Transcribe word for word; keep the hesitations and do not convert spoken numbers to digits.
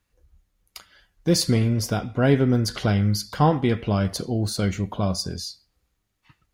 This means that Braverman's claims can't be applied to all social classes.